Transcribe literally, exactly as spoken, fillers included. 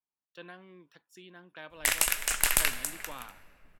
จะนั่งแท็กซี่นั่งแกร็บอะไรก็ใส่อย่างนั้นดีกว่า